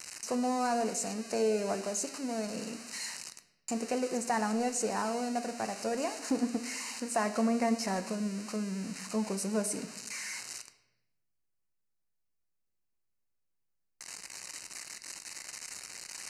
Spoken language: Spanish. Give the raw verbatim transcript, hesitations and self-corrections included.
como adolescente o algo así, como de gente que está en la universidad o en la preparatoria, está como enganchada con, con, con cosas así.